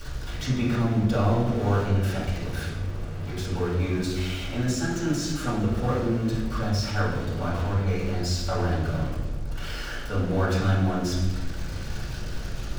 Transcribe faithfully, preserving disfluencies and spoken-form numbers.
To become dull or ineffective. Here's the word used in a sentence from the Portland Press Herald by Jorge S. Arango. The wartime ones